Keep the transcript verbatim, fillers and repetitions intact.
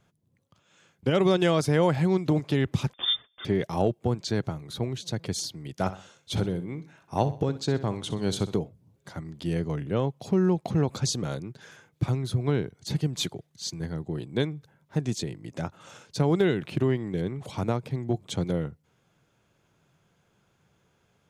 네, 여러분 안녕하세요. 행운동길 파트 아홉 번째 방송 시작했습니다. 저는 아홉 번째 방송에서도 감기에 걸려 콜록콜록하지만 방송을 책임지고 진행하고 있는 한 디제이입니다. 자, 오늘 귀로 읽는 관악행복저널